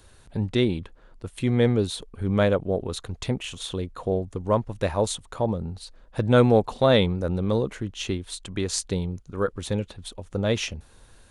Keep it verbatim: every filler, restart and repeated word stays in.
Indeed, the few members who made up what was contemptuously called the rump of the House of Commons had no more claim than the military chiefs to be esteemed the representatives of the nation.